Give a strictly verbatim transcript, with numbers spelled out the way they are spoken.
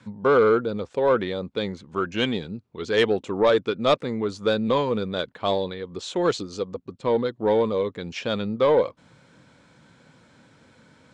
Byrd, an authority on things Virginian, was able to write that nothing was then known in that colony of the sources of the Potomac, Roanoke, and Shenandoah.